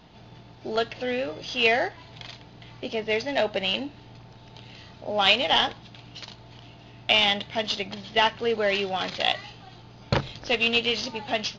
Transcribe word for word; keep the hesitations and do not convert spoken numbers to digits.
look through here, because there's an opening, line it up, and punch it exactly where you want it. So if you needed it to be punched